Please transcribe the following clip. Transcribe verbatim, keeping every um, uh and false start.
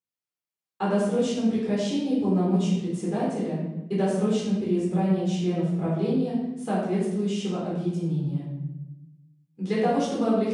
О досрочном прекращении полномочий председателя и досрочном переизбрании членов правления соответствующего объединения. Для того, чтобы облегчить